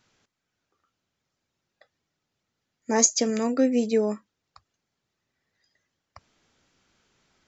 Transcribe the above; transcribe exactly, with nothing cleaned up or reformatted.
настя много видео